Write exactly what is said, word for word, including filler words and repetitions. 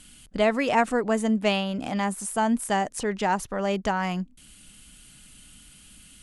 But every effort was in vain, and as the sun set, Sir Jasper lay dying.